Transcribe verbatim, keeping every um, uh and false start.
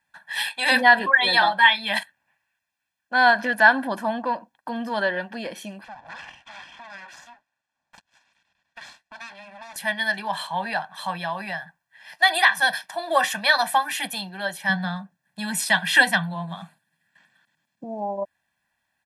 因为夫人也要待业。那就咱们普通工工作的人不也辛苦吗？圈真的离我好远，好遥远。那你打算通过什么样的方式进娱乐圈呢？你有想设想过吗？我